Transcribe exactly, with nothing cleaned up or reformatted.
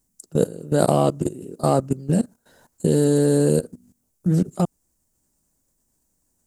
ve, ve abi abimle. Ee,